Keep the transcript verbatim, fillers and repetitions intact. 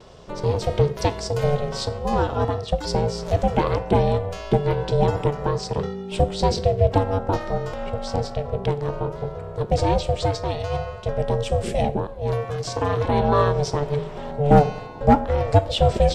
Saya sudah cek sendiri, semua orang sukses itu tidak ada yang dengan diam dan pasrah. Sukses di bidang apapun, sukses di bidang apapun. Tapi saya suksesnya ingin di bidang sufi ya Pak, yang pasrah, rela misalnya. Loh, Mbak anggap sufi